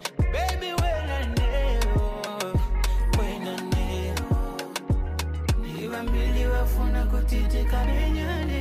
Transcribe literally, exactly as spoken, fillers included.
Baby, when I know, when I know, niwa mili wafuna kutitika nenyane.